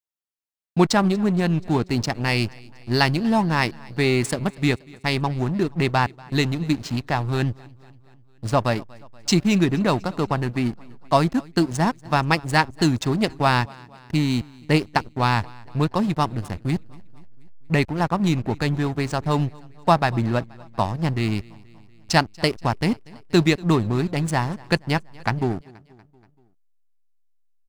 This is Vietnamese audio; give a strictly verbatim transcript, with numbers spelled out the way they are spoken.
Một trong những nguyên nhân của tình trạng này là những lo ngại về sợ mất việc hay mong muốn được đề bạt lên những vị trí cao hơn. Do vậy, chỉ khi người đứng đầu các cơ quan đơn vị có ý thức tự giác và mạnh dạn từ chối nhận quà thì tệ tặng quà mới có hy vọng được giải quyết. Đây cũng là góc nhìn của kênh vê o vê Giao thông qua bài bình luận có nhan đề chặn tệ quà Tết từ việc đổi mới đánh giá cất nhắc cán bộ.